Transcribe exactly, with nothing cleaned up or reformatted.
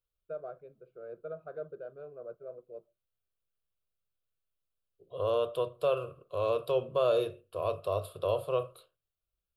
تبعك انت شويه، ثلاث حاجات بتعملهم لما تبقى متوتر. اه توتر، اه تقعد بقى ايه، تقعد تقعد في ضوافرك،